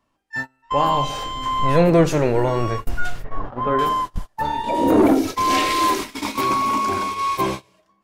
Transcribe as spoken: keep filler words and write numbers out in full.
와우, 이 정도일 줄은 몰랐는데. 안 떨려?